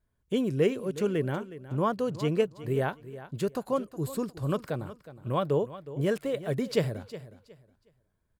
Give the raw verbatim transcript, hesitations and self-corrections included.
ᱤᱧ ᱞᱟᱹᱭ ᱚᱪᱚ ᱞᱮᱱᱟ ᱱᱚᱶᱟ ᱫᱚ ᱡᱮᱜᱮᱫ ᱨᱮᱭᱟᱜ ᱡᱚᱛᱚᱠᱷᱚᱱ ᱩᱥᱩᱞ ᱛᱷᱚᱱᱚᱛ ᱠᱟᱱᱟ ᱾ ᱱᱚᱶᱟ ᱫᱚ ᱧᱮᱞᱛᱮ ᱟᱹᱰᱤ ᱪᱮᱦᱨᱟ ᱾